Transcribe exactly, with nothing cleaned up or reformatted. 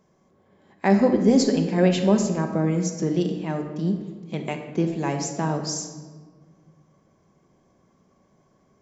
I hope this will encourage more Singaporeans to lead healthy and active lifestyles.